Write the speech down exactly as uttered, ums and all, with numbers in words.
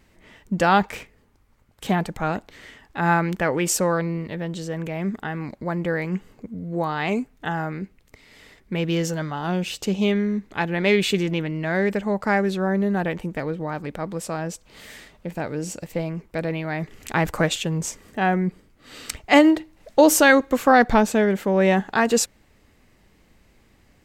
dark counterpart um, that we saw in Avengers Endgame. I'm wondering why. Um, maybe as an homage to him. I don't know. Maybe she didn't even know that Hawkeye was Ronin. I don't think that was widely publicized, if that was a thing. But anyway, I have questions. Um, and also, before I pass over to Fulia, I just